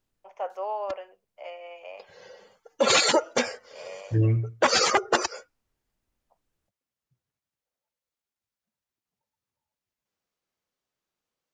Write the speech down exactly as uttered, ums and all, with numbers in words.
computador, é, é, Sim.